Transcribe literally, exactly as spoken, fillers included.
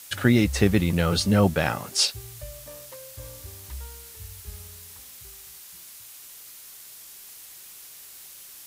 Creativity knows no bounds.